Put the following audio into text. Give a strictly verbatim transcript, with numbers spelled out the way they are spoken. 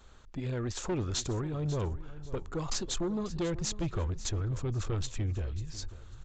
The air is full of the story, I know, but gossips will not dare to speak of it to him for the first few days.